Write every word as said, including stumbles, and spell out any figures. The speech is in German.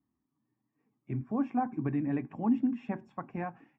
Im Vorschlag über den elektronischen Geschäftsverkehr